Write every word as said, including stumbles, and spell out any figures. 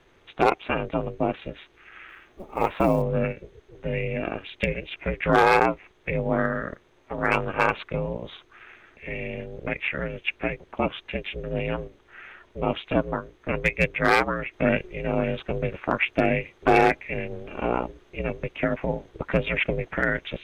stop signs on the buses. Also, the, the uh, students who drive, be aware around the high schools and make sure that you pay close attention to them. Most of them are going to be good drivers, but, you know, it is going to be the first day back, and, um, you know, be careful because there's going to be parents that's